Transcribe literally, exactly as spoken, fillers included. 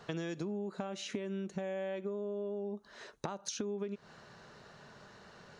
Ducha Świętego patrzył w